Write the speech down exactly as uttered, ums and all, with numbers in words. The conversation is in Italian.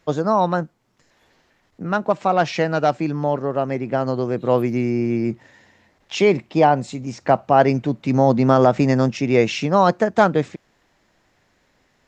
cose, no, ma manco a fare la scena da film horror americano dove provi di cerchi anzi di scappare in tutti i modi, ma alla fine non ci riesci. No, è t- tanto è fi-